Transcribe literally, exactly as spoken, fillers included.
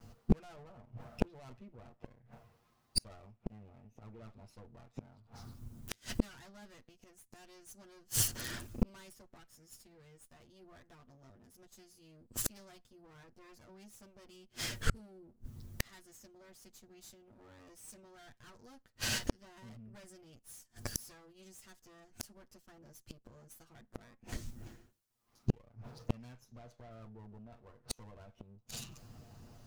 we're not alone. There's a lot of people out there. So, anyways, I'll get off my soapbox now. No, I love it because that is one of my soapboxes too, is that you are not alone. As much as you feel like you are, there's always somebody who has a similar situation or a similar outlook that mm-hmm. resonates. So you just have to, to work to find those people is the hard part. Yeah, and that's that's why I build a network so that I can